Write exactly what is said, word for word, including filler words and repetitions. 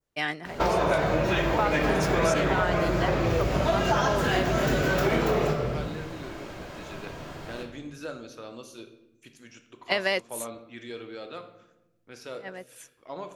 Yani, hani, farklı hiçbir şeyin hâliyle dokunmak olmayabilir. Halledilir neticede. Yani Vin Diesel mesela nasıl fit vücutlu, kaslı Evet. falan iri yarı bir adam. Mesela Evet. f ama